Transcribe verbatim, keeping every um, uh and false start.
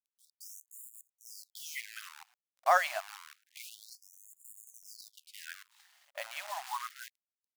Are you? And you are one of the